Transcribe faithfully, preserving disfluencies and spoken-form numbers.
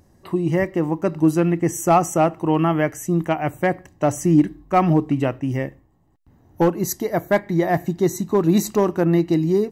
हुई है कि वक्त गुजरने के साथ साथ कोरोना वैक्सीन का इफेक्ट तासीर कम होती जाती है और इसके इफेक्ट या एफिकेसी को रिस्टोर करने के लिए